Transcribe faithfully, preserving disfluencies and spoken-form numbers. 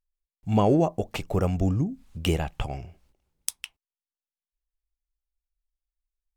Maua okiko rambulu gi ratong'.